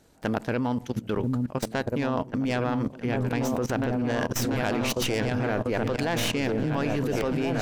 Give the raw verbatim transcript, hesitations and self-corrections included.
temat remontów dróg. Ostatnio miałam, jak Państwo zapewne słuchaliście, Radia Podlasie, moich wypowiedzi